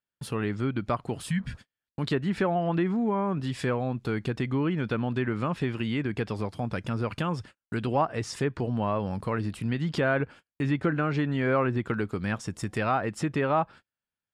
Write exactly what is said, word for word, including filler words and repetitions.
sur les vœux de Parcoursup. Donc il y a différents rendez-vous, hein, différentes catégories, notamment dès le vingt février de quatorze heures trente à quinze heures quinze. Le droit, est-ce fait pour moi? Ou encore les études médicales, les écoles d'ingénieurs, les écoles de commerce, et cetera, et cetera.